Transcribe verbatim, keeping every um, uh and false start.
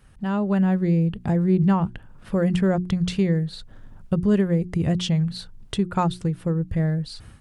Now when I read, I read not, for interrupting tears obliterate the etchings, too costly for repairs.